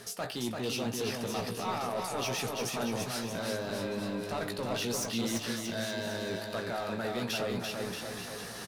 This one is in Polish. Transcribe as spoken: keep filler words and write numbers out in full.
Z takich bieżących tematów, a otworzył się w Poznaniu e, targ towarzyski, e, taka największa